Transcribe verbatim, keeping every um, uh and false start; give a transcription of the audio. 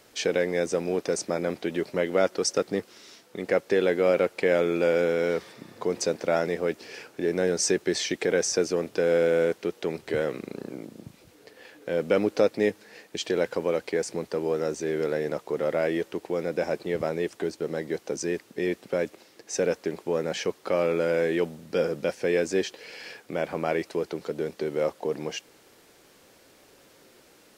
Seregni ez a múlt, ezt már nem tudjuk megváltoztatni. Inkább tényleg arra kell koncentrálni, hogy, hogy egy nagyon szép és sikeres szezont tudtunk bemutatni, és tényleg, ha valaki ezt mondta volna az év elején, akkor ráírtuk volna, de hát nyilván évközben megjött az évvágy, szerettünk volna sokkal jobb befejezést, mert ha már itt voltunk a döntőbe, akkor most